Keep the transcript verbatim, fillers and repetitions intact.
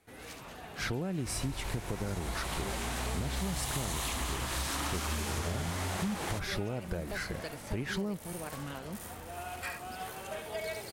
Шла лисичка по дорожке, нашла скалочку, и пошла дальше. Пришла